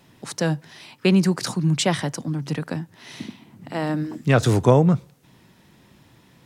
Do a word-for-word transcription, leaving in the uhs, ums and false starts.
of te, ik weet niet hoe ik het goed moet zeggen, te onderdrukken. Um, ja, te voorkomen.